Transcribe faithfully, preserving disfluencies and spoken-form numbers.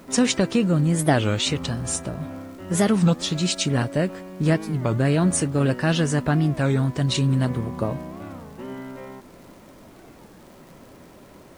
Coś takiego nie zdarza się często. Zarówno trzydziestolatek, jak i badający go lekarze zapamiętają ten dzień na długo.